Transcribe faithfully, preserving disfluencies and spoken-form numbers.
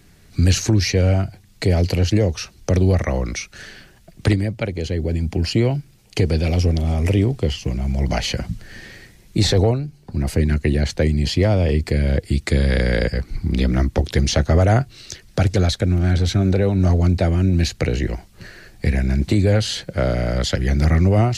més fluixa que altres llocs, per dues raons. Primer, perquè és aigua d'impulsió, que ve de la zona del riu, que és zona molt baixa. I segon, una feina que ja està iniciada i que, i que diguem-ne, en poc temps s'acabarà, perquè les canones de Sant Andreu no aguantaven més pressió. Eren antigues, eh, s'havien de renovar,